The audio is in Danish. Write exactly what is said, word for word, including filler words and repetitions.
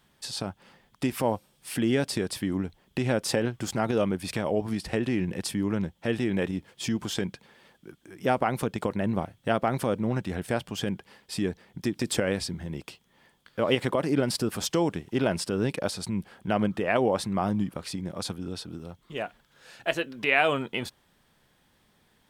Så det får flere til at tvivle. Det her tal, du snakkede om, at vi skal have overbevist halvdelen af tvivlerne, halvdelen af de tyve procent. Jeg er bange for, at det går den anden vej. Jeg er bange for, at nogle af de halvfjerds procent siger, det, det tør jeg simpelthen ikke. Og jeg kan godt et eller andet sted forstå det, et eller andet sted, ikke? Altså sådan, nej, men det er jo også en meget ny vaccine, og så videre, og så videre. Ja, altså det er jo en, en